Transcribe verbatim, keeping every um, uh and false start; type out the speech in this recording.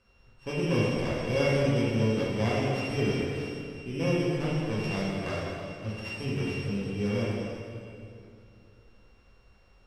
For the most part, they are individuals of wide experience, who know the practical side of life as distinguished from the theoretical.